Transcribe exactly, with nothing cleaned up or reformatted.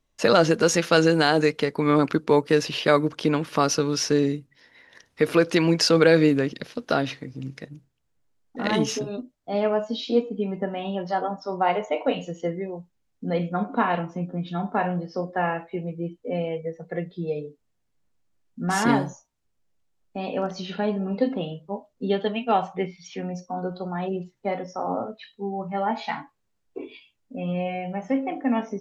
Sei lá, você tá sem fazer nada, quer comer uma pipoca e assistir algo que não faça você refletir muito sobre a vida. É fantástico aquilo, cara. É Ai, isso. sim. É, eu assisti esse filme também, ele já lançou várias sequências, você viu? Eles não param, simplesmente não param de soltar filme de- é, dessa franquia aí. Sim. Mas é, eu assisti faz muito tempo e eu também gosto desses filmes quando eu tô mais, quero só, tipo, relaxar. É, mas faz tempo que eu não assisto